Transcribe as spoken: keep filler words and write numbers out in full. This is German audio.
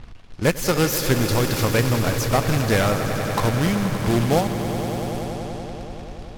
Letzteres findet heute Verwendung als Wappen der Commune Beaumont